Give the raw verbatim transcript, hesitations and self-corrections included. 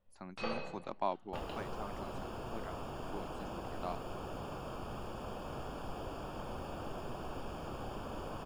曾经负责报部会昌中心的科长做技术指导。